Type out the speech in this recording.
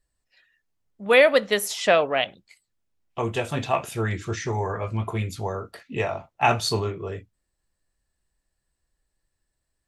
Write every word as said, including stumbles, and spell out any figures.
Where would this show rank? Oh, definitely top three for sure of McQueen's work. Yeah, absolutely.